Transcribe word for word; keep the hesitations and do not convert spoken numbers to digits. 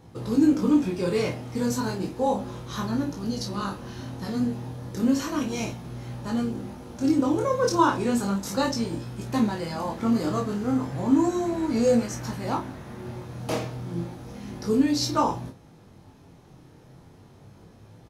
돈은 돈은 불결해. 그런 사람이 있고, 아 나는 돈이 좋아. 나는 돈을 사랑해. 나는 돈이 너무너무 좋아. 이런 사람 두 가지 있단 말이에요. 그러면 여러분은 어느 유형에 속하세요? 음, 돈을 싫어.